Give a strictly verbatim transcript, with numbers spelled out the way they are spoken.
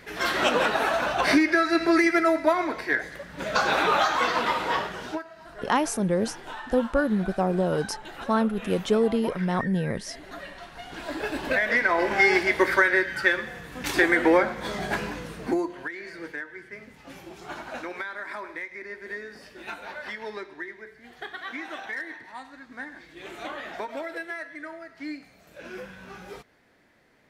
He doesn't believe in Obamacare. What? The Icelanders, though burdened with our loads, climbed with the agility of mountaineers. And, you know, he, he befriended Tim, Timmy boy, who agrees with everything. No matter how negative it is, he will agree with you. He's a very positive man. But more than that, you know what? He,